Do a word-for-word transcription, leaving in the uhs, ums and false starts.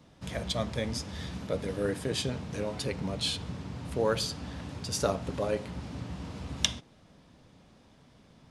catch on things, but they're very efficient. They don't take much force to stop the bike.